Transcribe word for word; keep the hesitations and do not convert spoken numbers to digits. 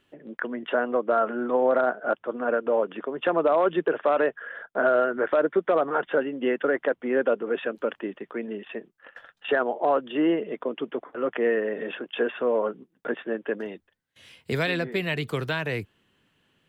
cominciando da allora a tornare ad oggi. Cominciamo da oggi per fare, uh, per fare tutta la marcia all'indietro e capire da dove siamo partiti. Quindi sì, siamo oggi e con tutto quello che è successo precedentemente. E vale Quindi, la pena ricordare